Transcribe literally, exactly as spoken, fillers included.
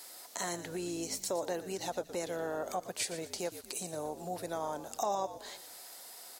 and we thought that we'd have a better opportunity of, you know, moving on up